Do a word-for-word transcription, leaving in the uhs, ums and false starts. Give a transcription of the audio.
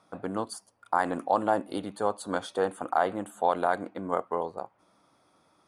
Er benutzt einen Online-Editor zum Erstellen von eigenen Vorlagen im Webbrowser.